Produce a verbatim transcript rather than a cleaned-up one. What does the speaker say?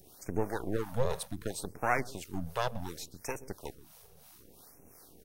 to go get red bloods because the prices were doubling statistically.